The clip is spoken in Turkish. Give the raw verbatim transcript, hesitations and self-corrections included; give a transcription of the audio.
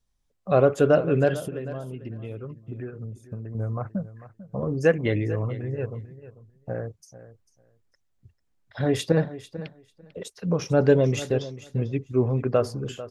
Arapçada Ömer Süleymani dinliyorum. Biliyor musun bilmiyorum ama. Ama güzel geliyor onu dinliyorum. Evet. Ha işte işte boşuna dememişler. Müzik ruhun gıdasıdır.